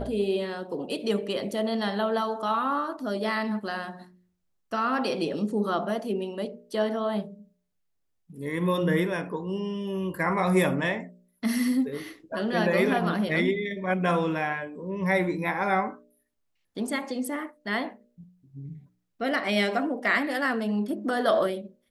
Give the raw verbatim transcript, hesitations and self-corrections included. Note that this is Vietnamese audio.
thì cũng ít điều kiện, cho nên là lâu lâu có thời gian hoặc là có địa điểm phù hợp ấy thì mình mới chơi thôi. Những cái môn đấy là cũng khá mạo hiểm đấy. Tự tập Đúng cái rồi, cũng đấy là hơi mạo mình hiểm. thấy ban đầu là cũng hay bị ngã lắm. Chính xác, chính xác đấy. Với lại à, có một cái nữa là mình thích bơi lội.